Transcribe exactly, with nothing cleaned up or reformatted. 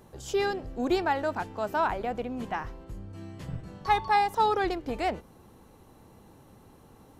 쉬운 우리말로 바꿔서 알려드립니다. 팔십팔 서울올림픽은